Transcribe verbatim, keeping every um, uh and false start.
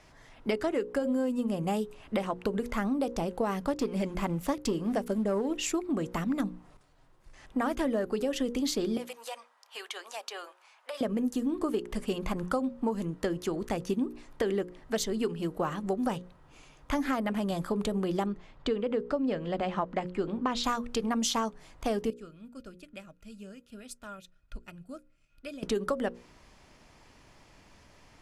Để có được cơ ngơi như ngày nay, Đại học Tôn Đức Thắng đã trải qua quá trình hình thành, phát triển và phấn đấu suốt mười tám năm. Nói theo lời của giáo sư tiến sĩ Lê Vinh Danh, hiệu trưởng nhà trường, đây là minh chứng của việc thực hiện thành công mô hình tự chủ tài chính, tự lực và sử dụng hiệu quả vốn vay. Tháng hai năm hai nghìn không trăm mười lăm, trường đã được công nhận là đại học đạt chuẩn ba sao trên năm sao theo tiêu chuẩn của Tổ chức Đại học Thế giới Q S Stars thuộc Anh Quốc. Đây là trường công lập